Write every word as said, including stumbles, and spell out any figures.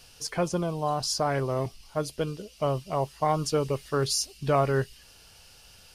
His cousin-in-law Silo, husband of Alfonso the First's daughter